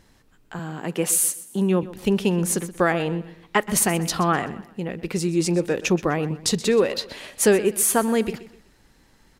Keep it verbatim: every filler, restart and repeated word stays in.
uh, I guess, in your thinking sort of brain at the same time, you know, because you're using a virtual brain to do it. So it's suddenly... Be-